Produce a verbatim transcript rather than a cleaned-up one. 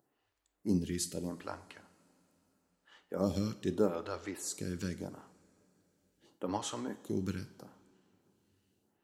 inristad i en planka. Jag har hört de döda viska i väggarna. De har så mycket att berätta.